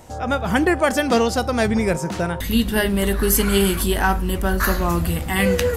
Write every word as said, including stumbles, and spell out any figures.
अब मैं hundred percent भरोसा तो मैं भी नहीं कर सकता ना। फ्लीट भाई मेरे क्वेश्चन ये है कि आप नेपाल कब आओगे एंड